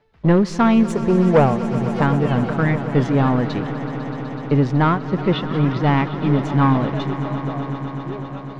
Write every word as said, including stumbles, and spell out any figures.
No science of being well can be founded on current physiology. It is not sufficiently exact in its knowledge.